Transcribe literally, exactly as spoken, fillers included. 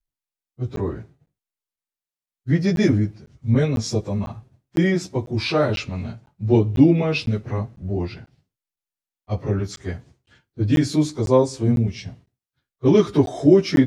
Петрові: відійди від мене, сатана, ти спокушаєш мене, бо думаєш не про Боже, а про людське. Тоді Ісус сказав своїм учням: коли хто хоче